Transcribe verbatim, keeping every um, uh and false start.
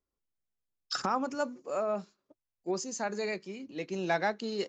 हाँ मतलब अ, कोशिश हर जगह की, लेकिन लगा कि